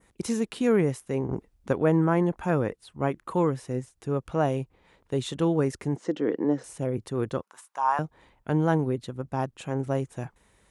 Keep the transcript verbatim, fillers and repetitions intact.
It is a curious thing that when minor poets write choruses to a play, they should always consider it necessary to adopt the style and language of a bad translator.